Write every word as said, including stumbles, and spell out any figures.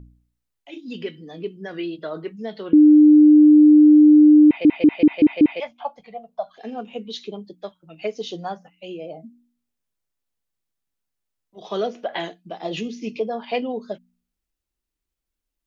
اي جبنه، جبنه بيضاء، جبنه توريج، لازم تحط كريمه طبخ. انا ما بحبش كريمه الطبخ، ما بحسش انها صحيه يعني. وخلاص بقى بقى جوسي كده وحلو وخفيف.